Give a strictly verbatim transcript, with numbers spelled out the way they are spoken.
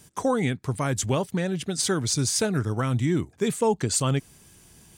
Corient provides wealth management services centered around you. They focus on